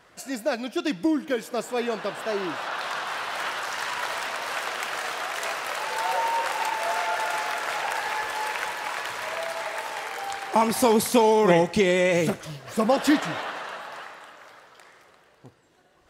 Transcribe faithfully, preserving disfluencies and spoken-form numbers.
Не знаю, ну что ты булькаешь на своем там стоишь? I'm so sorry. Окей. Okay. Замолчите.